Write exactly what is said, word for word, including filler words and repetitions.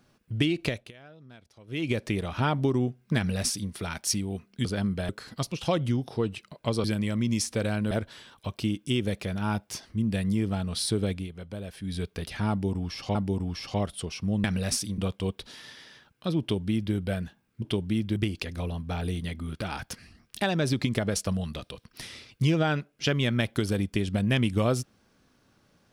Béke kell, mert ha véget ér a háború, nem lesz infláció. Az emberek. Azt most hagyjuk, hogy az az üzeni a miniszterelnök, aki éveken át minden nyilvános szövegébe belefűzött egy háborús, háborús, harcos mond, nem lesz indatot. Az utóbbi időben, utóbbi idő békegalambá lényegült át. Elemezzük inkább ezt a mondatot. Nyilván semmilyen megközelítésben nem igaz,